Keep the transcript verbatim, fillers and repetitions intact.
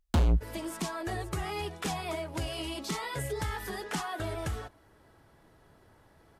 Things gonna break it, we just laugh about it.